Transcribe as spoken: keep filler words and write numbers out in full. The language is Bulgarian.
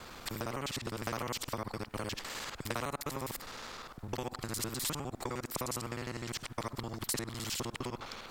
вярваш и да вярваш това, което правиш. Вярата в Бог, независимо от кой, това за мен е нещо пак много ценно, защото